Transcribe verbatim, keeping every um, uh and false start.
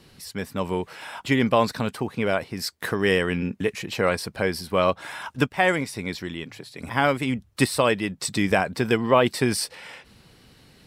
Smith novel. Julian Barnes kind of talking about his career in literature, I suppose, as well. The pairings thing is really interesting. How have you decided to do that? Do the writers